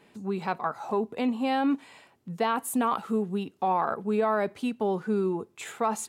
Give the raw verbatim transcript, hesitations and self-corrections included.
we have our hope in him. That's not who we are. We are a people who trust